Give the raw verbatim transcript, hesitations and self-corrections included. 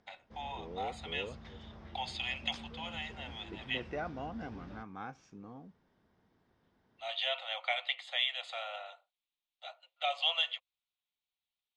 Pô, Pô, massa mesmo. pô. Construindo teu futuro aí, né, mano? Tem É que bem- meter a mão, né, mano? Na massa, senão. Não adianta, né? O cara tem que sair dessa. Da, da zona de